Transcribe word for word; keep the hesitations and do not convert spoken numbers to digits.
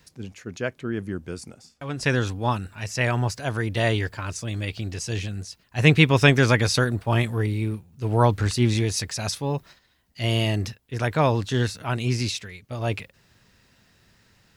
the trajectory of your business? I wouldn't say there's one. I say almost every day you're constantly making decisions. I think people think there's like a certain point where you the world perceives you as successful and it's like, oh, you're just on easy street. But like